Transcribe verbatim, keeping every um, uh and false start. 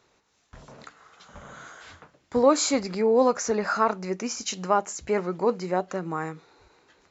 площадь геолог салехард две тысячи двадцать первый год девятое мая